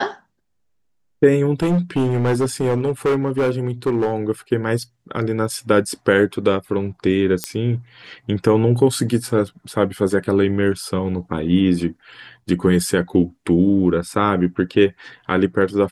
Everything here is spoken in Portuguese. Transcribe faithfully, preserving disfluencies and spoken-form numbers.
Tem um tempinho, mas assim, eu não foi uma viagem muito longa, eu fiquei mais ali nas cidades perto da fronteira, assim, então não consegui, sa- sabe, fazer aquela imersão no país, de, de conhecer a cultura, sabe, porque ali perto da